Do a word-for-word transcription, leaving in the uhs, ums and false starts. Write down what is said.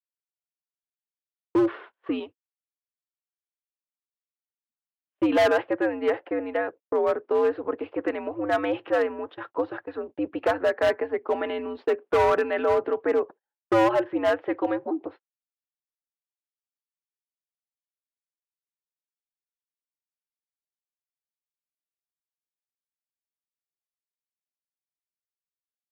Uf, sí. Sí, la verdad es que tendrías que venir a probar todo eso porque es que tenemos una mezcla de muchas cosas que son típicas de acá, que se comen en un sector, en el otro, pero todos al final se comen juntos.